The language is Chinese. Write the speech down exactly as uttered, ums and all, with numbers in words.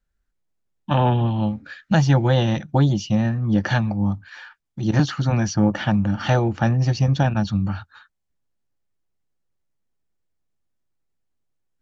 哦，那些我也我以前也看过，也是初中的时候看的，还有《凡人修仙传》那种吧。